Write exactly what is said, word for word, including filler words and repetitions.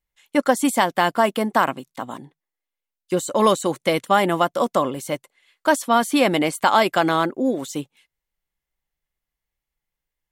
joka sisältää kaiken tarvittavan. Jos olosuhteet vain ovat otolliset, kasvaa siemenestä aikanaan uusi,